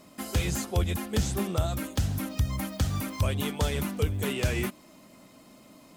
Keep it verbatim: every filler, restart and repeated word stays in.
происходит между нами, понимаем только я и